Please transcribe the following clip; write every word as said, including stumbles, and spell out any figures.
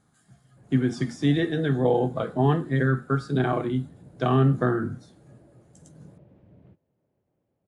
He was succeeded in the role by on-air personality Don Burns.